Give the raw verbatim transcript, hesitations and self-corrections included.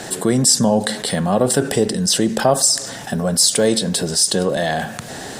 Green smoke came out of the pit in three puffs and went straight into the still air.